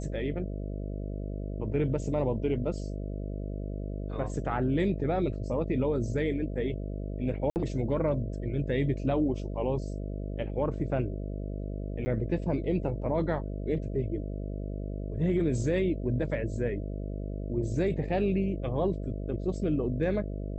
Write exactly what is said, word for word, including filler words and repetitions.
تقريبا. بتضرب بس، ما انا بتضرب بس. بس اه. اتعلمت بقى من خساراتي اللي هو ازاي ان انت ايه، ان الحوار مش مجرد ان انت ايه بتلوش وخلاص. الحوار فيه فن، انك بتفهم امتى تتراجع وامتى تهجم، وتهجم ازاي وتدافع ازاي، وازاي تخلي غلطة الخصم اللي قدامك